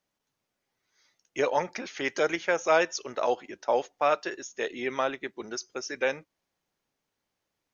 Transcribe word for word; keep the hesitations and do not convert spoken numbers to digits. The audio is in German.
Ihr Onkel väterlicherseits und auch ihr Taufpate ist der ehemalige Bundespräsident